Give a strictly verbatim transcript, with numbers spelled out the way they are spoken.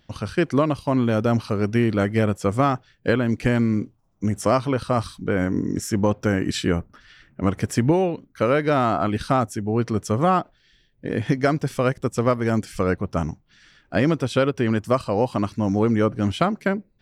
נוכחית לא נכון לאדם חרדי להגיע לצבא, אלא אם כן נצרך לכך מסיבות אישיות. אבל כציבור, כרגע ההליכה הציבורית לצבא, גם תפרק את הצבא וגם תפרק אותנו. האם אתה שואל אותי אם לטווח ארוך אנחנו אמורים להיות גם שם? כן.